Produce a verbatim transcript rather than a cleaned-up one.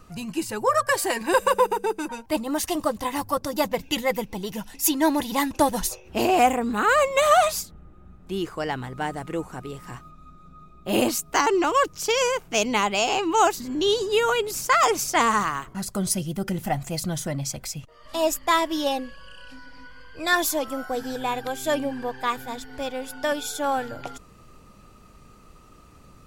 Dinky seguro que es él. Tenemos que encontrar a Okoto y advertirle del peligro. Si no, morirán todos. ¿Hermanas? Dijo la malvada bruja vieja. Esta noche cenaremos niño en salsa. Has conseguido que el francés no suene sexy. Está bien. No soy un cuellilargo, soy un bocazas, pero estoy solo.